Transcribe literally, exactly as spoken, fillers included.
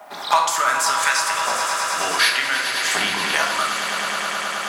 Podfluencer Festival, wo Stimmen fliegen lernen.